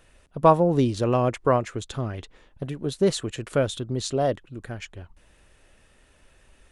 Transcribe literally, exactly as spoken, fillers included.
Above all these a large branch was tied, and it was this which had first had misled Lukashka.